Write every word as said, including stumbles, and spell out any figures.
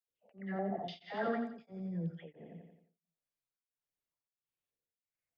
known as Darlington Nuclear.